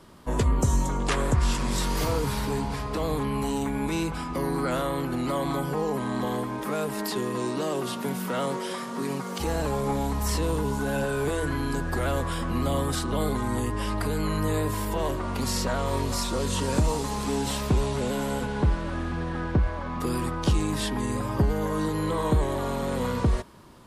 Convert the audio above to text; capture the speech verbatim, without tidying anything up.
She's perfect, don't need me around, and I'ma hold my breath till love's been found. We don't care until they're in the ground, and I was lonely, couldn't hear a fucking sound. It's such a helpless feeling, but it keeps me holding on.